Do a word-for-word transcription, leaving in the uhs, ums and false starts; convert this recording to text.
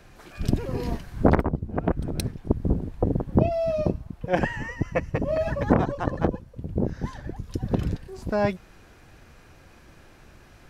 Stag.